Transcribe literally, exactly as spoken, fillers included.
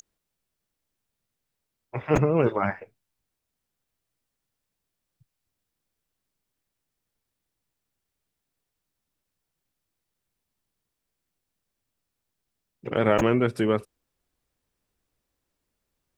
Me imagino. Realmente estoy bastante